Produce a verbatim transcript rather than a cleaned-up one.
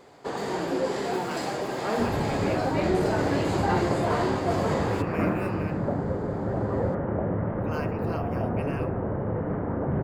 กลายเป็นข่าวยาวไปแล้ว